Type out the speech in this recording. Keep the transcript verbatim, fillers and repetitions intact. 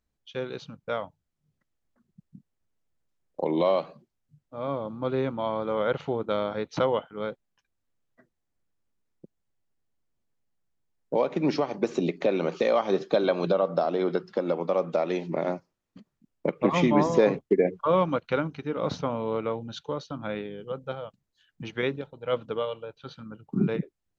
شايل الاسم بتاعه. والله. اه امال ايه، ما هو لو عرفوا ده هيتسوح الواد. هو اكيد مش واحد بس اللي اتكلم، هتلاقي واحد اتكلم وده رد عليه وده اتكلم وده رد عليه، ما ما اه بتمشيش ما هو بالساهل كده. اه ما الكلام كتير اصلا، ولو مسكوه اصلا هي الواد ده مش بعيد ياخد رفد بقى ولا يتفصل من الكلية.